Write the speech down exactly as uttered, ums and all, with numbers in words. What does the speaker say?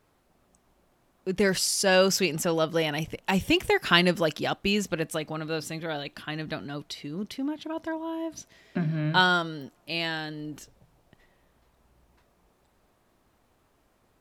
they're so sweet and so lovely. And I think I think they're kind of like yuppies, but it's like one of those things where I like kind of don't know too too much about their lives. Mm-hmm. Um, and